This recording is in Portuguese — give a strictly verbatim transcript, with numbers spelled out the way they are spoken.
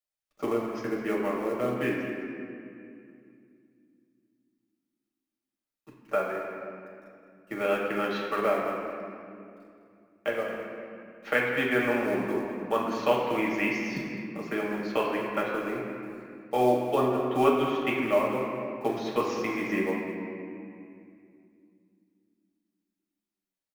Tu lembra que a Fórmula está bem? Está bem. Que dá aqui não super dá. Agora, prefere viver num mundo onde só tu existes, ou seja, um mundo sozinho, estás sozinho, ou onde todos te ignoram como se fosses invisível?